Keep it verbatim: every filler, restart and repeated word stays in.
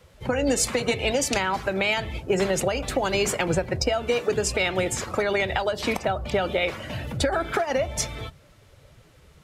Putting the spigot in his mouth. The man is in his late twenties and was at the tailgate with his family. It's clearly an L S U tail- tailgate. To her credit,